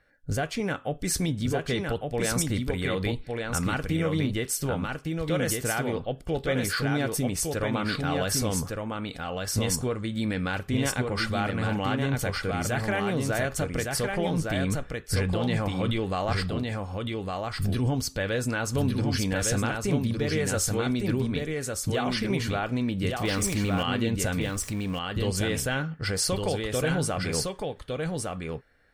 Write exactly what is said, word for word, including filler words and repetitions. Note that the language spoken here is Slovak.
Začína opismi divokej podpolianskej prírody a Martinovým detstvom, ktoré strávil obklopený šumiacimi stromami a lesom. Neskôr vidíme Martina ako švárneho mládenca, ktorý zachránil zajaca pred sokolom tým, že do neho hodil valašku. V druhom speve s názvom Družina sa Martin vyberie za svojimi druhmi, ďalšími švárnymi detvianskymi mládencami. Dozvie sa, že sokol, ktorého zabil,